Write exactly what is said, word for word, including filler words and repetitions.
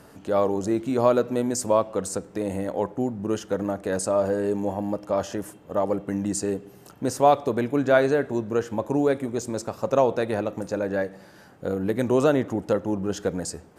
क्या रोज़े की हालत में मिसवाक कर सकते हैं और टूथ ब्रश करना कैसा है? मोहम्मद काशिफ रावलपिंडी से। मिसवाक तो बिल्कुल जायज़ है, टूथ ब्रश मकरूह है क्योंकि इसमें इसका ख़तरा होता है कि हलक में चला जाए, लेकिन रोज़ा नहीं टूटता टूथ ब्रश करने से।